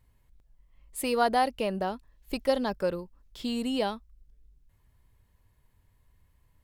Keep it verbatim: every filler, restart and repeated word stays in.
ਸੇਵਾਦਾਰ ਕਹਿੰਦਾ, ਫ਼ਿਕਰ ਨਾ ਕਰੋ, ਖੀਰ ਈ ਆ.